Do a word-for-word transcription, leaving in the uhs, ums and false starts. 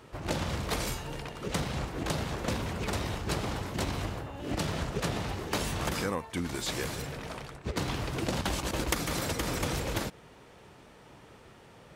I cannot do this yet.